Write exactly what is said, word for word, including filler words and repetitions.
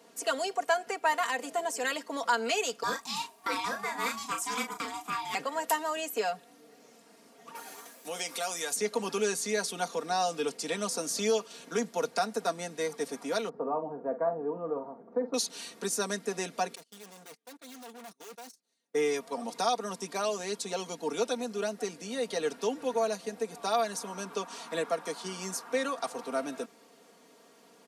Muy importante para artistas nacionales como Américo. ¿Cómo estás, Mauricio? Muy bien, Claudia. Así es como tú lo decías, una jornada donde los chilenos han sido lo importante también de este festival. Lo saludamos desde acá, desde uno de los accesos, precisamente del Parque O'Higgins, donde están cayendo algunas gotas. Eh, como estaba pronosticado, de hecho, y algo que ocurrió también durante el día y que alertó un poco a la gente que estaba en ese momento en el Parque O'Higgins, pero afortunadamente